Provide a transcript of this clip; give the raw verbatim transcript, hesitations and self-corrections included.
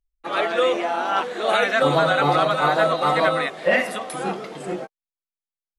Lo, lo, lo,